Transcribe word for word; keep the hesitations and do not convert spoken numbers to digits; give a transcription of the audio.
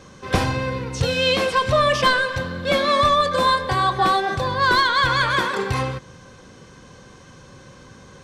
青草坡上有朵大黄花。